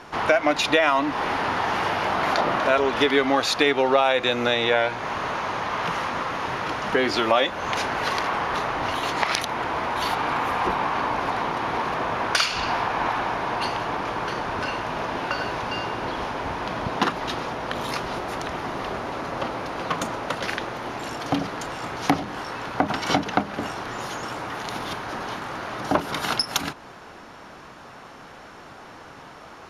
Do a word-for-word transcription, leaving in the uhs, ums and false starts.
that much down. That'll give you a more stable ride in the uh, Razor Light.